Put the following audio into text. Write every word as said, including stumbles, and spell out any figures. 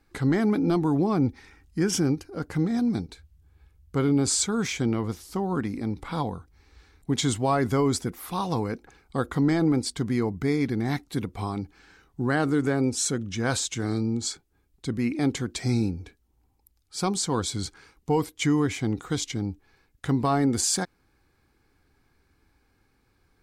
Commandment number one isn't a commandment, but an assertion of authority and power, which is why those that follow it are commandments to be obeyed and acted upon, rather than suggestions to be entertained. Some sources, both Jewish and Christian, combine the second